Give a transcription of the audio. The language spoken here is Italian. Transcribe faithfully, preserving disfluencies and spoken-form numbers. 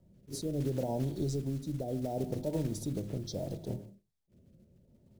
Selezione dei brani eseguiti dai vari protagonisti del concerto.